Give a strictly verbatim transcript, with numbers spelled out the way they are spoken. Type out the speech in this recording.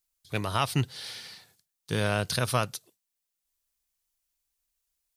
Bremerhaven. Der Treffer hat